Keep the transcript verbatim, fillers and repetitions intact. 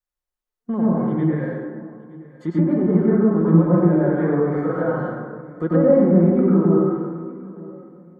Ну, не беда. Теперь я внимательно оглядываю их стороны, пытаясь найти круг.